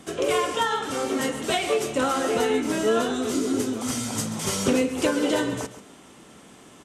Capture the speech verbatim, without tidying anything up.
Baby, darling, love. You make jump, jump.